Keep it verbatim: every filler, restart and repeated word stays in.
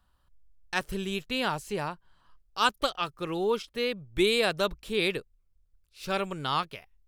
एथलीटें आसेआ अत्त अकरोश ते बेअदब खेढ शर्मनाक ऐ।